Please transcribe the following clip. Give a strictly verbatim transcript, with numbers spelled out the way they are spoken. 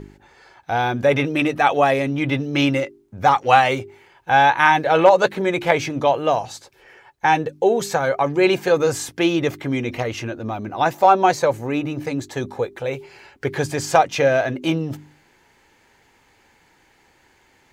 Um, they didn't mean it that way and you didn't mean it that way. Uh, and a lot of the communication got lost. And also, I really feel the speed of communication at the moment. I find myself reading things too quickly because there's such a, an in